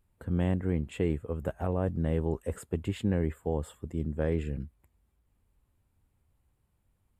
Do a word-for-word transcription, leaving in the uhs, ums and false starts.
Commander-in-Chief of the Allied Naval Expeditionary Force for the invasion.